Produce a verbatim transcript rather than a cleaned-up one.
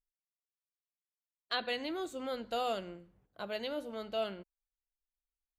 Aprendimos un montón. Aprendimos un montón.